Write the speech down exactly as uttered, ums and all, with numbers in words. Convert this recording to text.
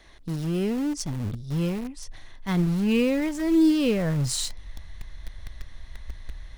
Years and years and years and years.